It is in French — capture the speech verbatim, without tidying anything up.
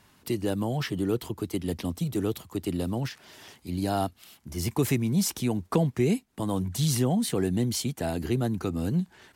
côté de la Manche et de l'autre côté de l'Atlantique, de l'autre côté de la Manche, il y a des écoféministes qui ont campé pendant dix ans sur le même site à Agreement Common